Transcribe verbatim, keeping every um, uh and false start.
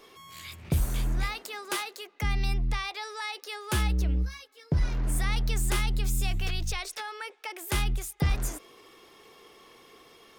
Лайки, лайки, комментарии, лайки, лайки. Зайки, зайки, все кричат, что мы как зайки, стати.